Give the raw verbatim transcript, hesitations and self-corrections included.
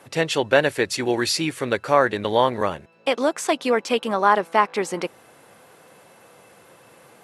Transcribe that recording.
potential benefits you will receive from the card in the long run. It looks like you are taking a lot of factors into